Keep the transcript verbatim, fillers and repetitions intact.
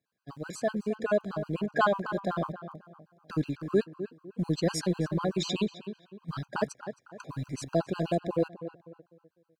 वासंतिक भावनें काम करता तुरीकूच म्हज्या संयमा विशीं म्हाकाच व्हय दिसपाक लागला पळय.